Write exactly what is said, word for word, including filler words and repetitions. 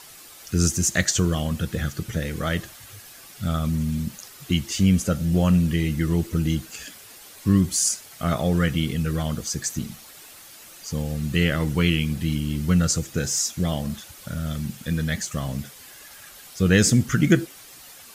this is this extra round that they have to play, right? Um, the teams that won the Europa League groups are already in the round of sixteen. So they are waiting the winners of this round um, in the next round. So there's some pretty good